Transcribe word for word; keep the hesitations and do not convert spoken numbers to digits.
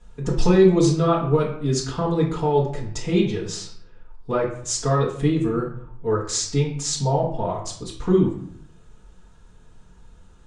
The plague was not what is commonly called contagious, like scarlet fever or extinct smallpox was proved.